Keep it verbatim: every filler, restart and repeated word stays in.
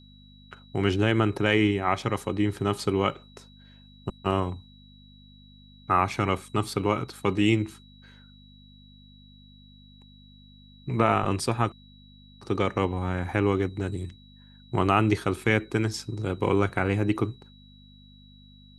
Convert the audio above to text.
ومش دايما تلاقي عشرة فاضيين في نفس الوقت. اه، عشرة في نفس الوقت فاضيين. لا، أنصحك تجربها، هي حلوة جدا يعني. وأنا عندي خلفية التنس اللي بقولك عليها دي، كنت